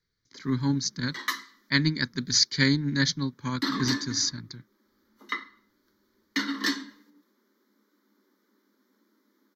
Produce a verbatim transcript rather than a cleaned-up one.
through Homestead, ending at the Biscayne National Park Visitors Center.